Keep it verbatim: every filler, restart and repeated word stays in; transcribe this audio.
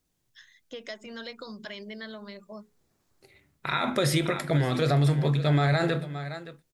que casi no le comprenden a lo mejor. Ah, pues sí, porque como nosotros estamos un poquito más grandes,